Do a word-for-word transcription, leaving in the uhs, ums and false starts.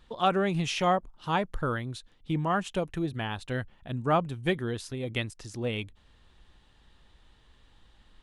Uttering his sharp, high purrings, he marched up to his master and rubbed vigorously against his leg.